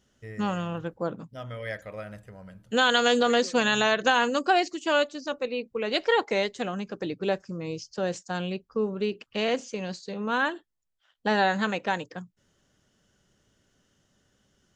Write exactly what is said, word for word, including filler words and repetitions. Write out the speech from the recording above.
No, no Eh, lo recuerdo. no me voy a acordar en este momento. No, no me, no me suena, la Pero verdad. Nunca había escuchado de hecho esa película. Yo creo que de hecho la única película que me he visto de Stanley Kubrick es, si no estoy mal, La Naranja Mecánica.